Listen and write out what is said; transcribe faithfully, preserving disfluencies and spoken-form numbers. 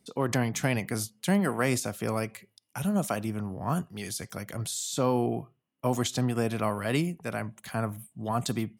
or during training, because during a race, I feel like, I don't know if I'd even want music. Like I'm so overstimulated already that I kind of want to be